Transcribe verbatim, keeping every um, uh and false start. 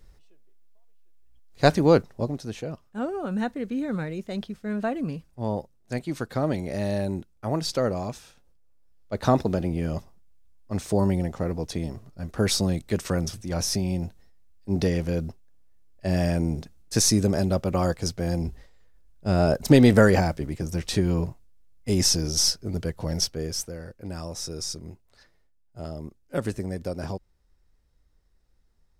Kathy Wood, welcome to the show. Oh, I'm happy to be here, Marty. Thank you for inviting me. Well, thank you for coming. And I want to start off by complimenting you on forming an incredible team. I'm personally good friends with Yassine and David, and to see them end up at ARK has been, uh, it's made me very happy because they're two aces in the Bitcoin space. Their analysis and um, everything they've done to help